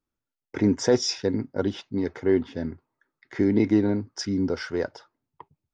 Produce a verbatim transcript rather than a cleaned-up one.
Prinzesschen richten ihr Krönchen, Königinnen ziehen das Schwert.